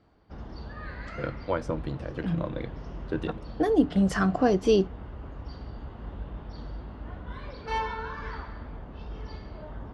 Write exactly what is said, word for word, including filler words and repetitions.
呃，外送平台就看到那个，就点。那你平常会自己